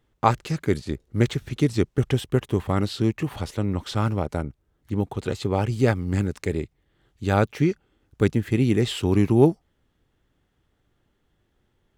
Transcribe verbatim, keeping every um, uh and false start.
اتھ كیاہ كرۍزِ ،مے٘ چھےٚ فکر زِ پیوٚٹھُس پیٹھ طوفانہٕ سۭتۍ چھُ فصلن نۄقصان واتان یمو خٲطرٕ اسہ واریاہ محنت کرییہ ۔ یاد چھُیہ پٔتمہ پھِرِ ییٚلہ اسہ سورُے روو ؟